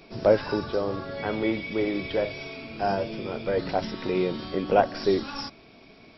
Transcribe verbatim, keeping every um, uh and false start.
Both called John, and we, we dress uh, somewhat very classically in, in black suits.